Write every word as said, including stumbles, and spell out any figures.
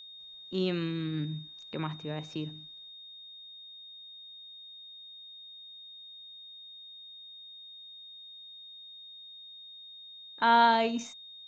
Y, mm, ¿qué más te iba a decir? Ay,